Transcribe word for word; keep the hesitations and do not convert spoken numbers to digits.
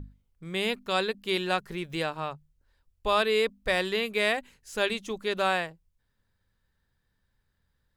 में कल्ल केला खरीदेआ हा पर एह् पैह्‌लें गै सड़ी चुके दा ऐ।